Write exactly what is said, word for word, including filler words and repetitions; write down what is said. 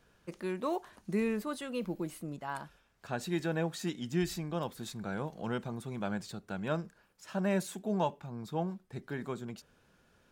댓글도 늘 소중히 보고 있습니다. 가시기 전에 혹시 잊으신 건 없으신가요? 오늘 방송이 마음에 드셨다면 사내 수공업 방송 댓글 읽어주는 기...